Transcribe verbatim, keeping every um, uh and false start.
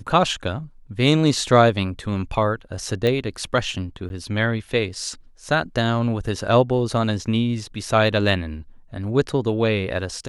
Lukashka, vainly striving to impart a sedate expression to his merry face, sat down with his elbows on his knees beside Olenin and whittled away at a stick.